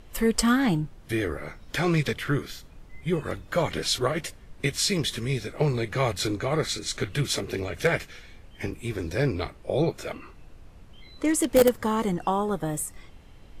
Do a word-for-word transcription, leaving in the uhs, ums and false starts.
Through time. Vera, tell me the truth. You're a goddess, right? It seems to me that only gods and goddesses could do something like that, and even then not all of them. There's a bit of God in all of us.